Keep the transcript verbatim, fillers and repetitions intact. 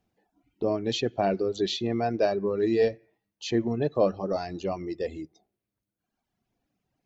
دانش پردازشی من درباره چگونه کارها را انجام می‌دهید